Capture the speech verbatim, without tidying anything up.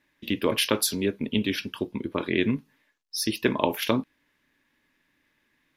die dort stationierten indischen Truppen überreden, sich dem Aufstand